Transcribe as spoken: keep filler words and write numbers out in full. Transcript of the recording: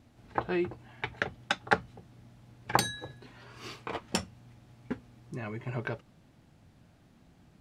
tight. Now we can hook up